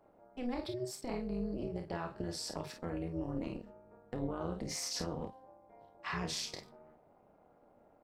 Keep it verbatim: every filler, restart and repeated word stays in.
Imagine standing in the darkness of early morning. The world is still, hushed.